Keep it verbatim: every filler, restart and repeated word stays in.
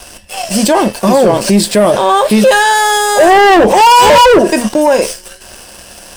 Is he drunk? He's oh, drunk. He's drunk. Oh, he's... yeah. Oh, oh, good boy.